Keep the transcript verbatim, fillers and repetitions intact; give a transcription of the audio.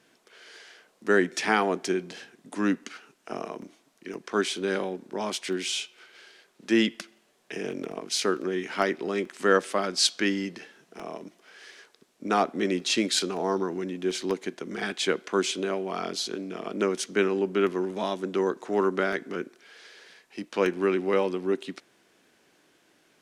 very talented group, um, you know, personnel, rosters deep, and uh, certainly height, length, verified speed. Um, not many chinks in the armor when you just look at the matchup personnel-wise. And uh, I know it's been a little bit of a revolving door at quarterback, but he played really well, the rookie.